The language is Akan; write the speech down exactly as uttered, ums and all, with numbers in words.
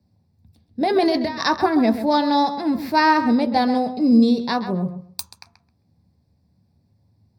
Memeneda akwanhwɛfoɔ no mfa homeda no nni agoro.